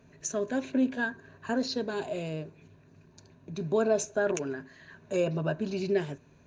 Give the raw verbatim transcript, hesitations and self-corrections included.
South Africa ha re sheba eh di borders tsa rona eh mabapi le dinaha